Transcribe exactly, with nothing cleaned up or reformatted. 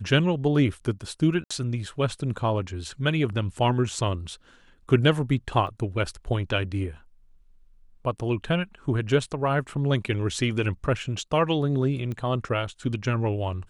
The general belief that the students in these Western colleges, many of them farmers' sons, could never be taught the West Point idea. But the lieutenant who had just arrived from Lincoln received an impression startlingly in contrast to the general one